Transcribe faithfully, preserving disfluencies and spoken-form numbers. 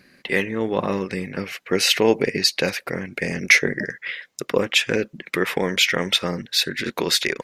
Daniel Wilding of Bristol-based death grind band Trigger, The Bloodshed performs drums on "Surgical Steel".